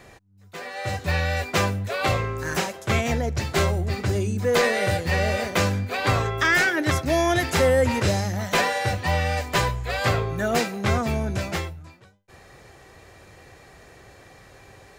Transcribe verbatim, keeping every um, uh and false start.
I can't let you go, baby. I just want to tell you that. No, no, no.